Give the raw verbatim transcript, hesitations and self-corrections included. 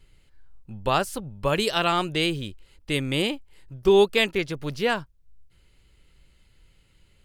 बस्स बड़ी आरामदेह् ही ते में दो घैंटें च पुज्जेआ।